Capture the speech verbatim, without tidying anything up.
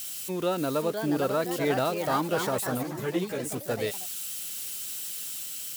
ನೂರ ನಲವತ್ಮೂರರ ಖೇಡಾ ತಾಮ್ರ ಶಾಸನವು ದೃಢೀಕರಿಸುತ್ತದೆ.